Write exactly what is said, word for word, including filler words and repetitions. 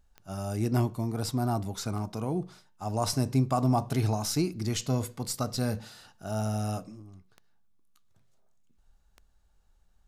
jedného kongresmena a dvoch senátorov a vlastne tým pádom má tri hlasy, kdežto v podstate